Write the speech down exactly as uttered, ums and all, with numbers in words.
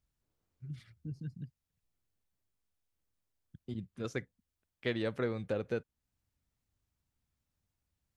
Y entonces quería preguntarte,